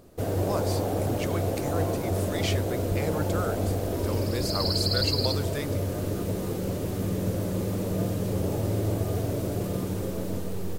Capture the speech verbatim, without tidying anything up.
Plus, enjoy guaranteed free shipping and returns. Don't miss our special Mother's Day deal.